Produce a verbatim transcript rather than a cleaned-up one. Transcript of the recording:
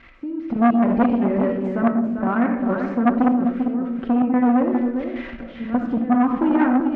Seems to me I did hear some start or something before came here with, but she must have been awfully young.